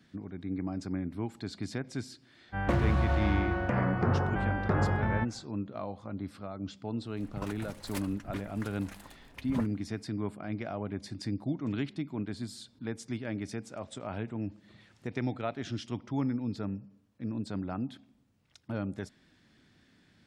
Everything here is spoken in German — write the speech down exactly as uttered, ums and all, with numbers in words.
oder den gemeinsamen Entwurf des Gesetzes. Ich denke, die Ansprüche an Transparenz und auch an die Fragen Sponsoring, Parallelaktionen und alle anderen, die in dem Gesetzentwurf eingearbeitet sind, sind gut und richtig. Und es ist letztlich ein Gesetz auch zur Erhaltung der demokratischen Strukturen in unserem, in unserem Land. Das